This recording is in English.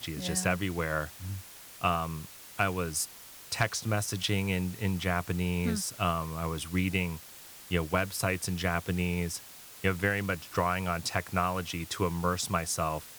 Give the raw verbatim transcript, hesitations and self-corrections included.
It's yeah. just everywhere. Mm-hmm. Um, I was text messaging in, in Japanese. Hmm. Um, I was reading, you know, websites in Japanese, you know, very much drawing on technology to immerse myself